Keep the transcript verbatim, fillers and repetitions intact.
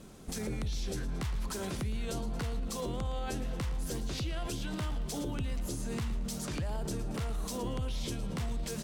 Дышит в крови алкоголь. Зачем же нам улицы, взгляды прохожих, будто